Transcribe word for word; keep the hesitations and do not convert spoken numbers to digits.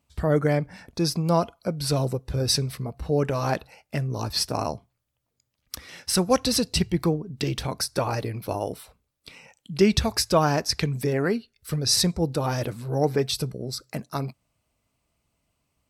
program does not absolve a person from a poor diet and lifestyle. So what does a typical detox diet involve? Detox diets can vary from a simple diet of raw vegetables and un-